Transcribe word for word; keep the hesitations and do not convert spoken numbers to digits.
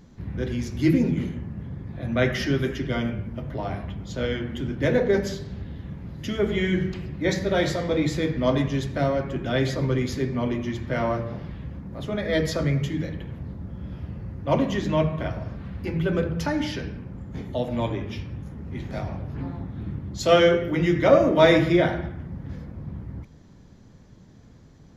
that he's giving you and make sure that you go and apply it. So to the delegates, two of you, yesterday somebody said knowledge is power, today somebody said knowledge is power. I just want to add something to that. Knowledge is not power. Implementation of knowledge is power. So when you go away here